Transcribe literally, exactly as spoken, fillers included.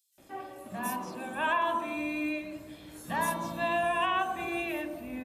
That's where I'll be. That's where I'll be if you